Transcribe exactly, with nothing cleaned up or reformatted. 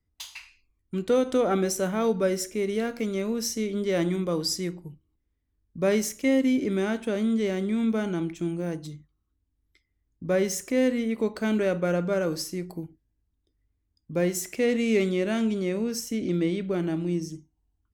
Mtoto amesahau baiskeli yake nyeusi nje ya nyumba usiku. Baiskeli imeachwa nje ya nyumba na mchungaji. Baiskeli iko kando ya barabara usiku. Baiskeli yenye rangi nyeusi imeibwa na mwizi.